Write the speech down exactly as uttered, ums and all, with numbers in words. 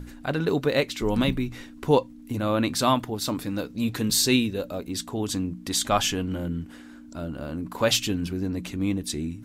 add a little bit extra, or maybe put, you know, an example of something that you can see that is causing discussion and and, and questions within the community.